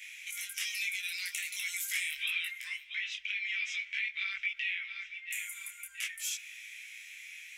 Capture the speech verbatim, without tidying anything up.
Bitch, play me on some paper, I'll be damned.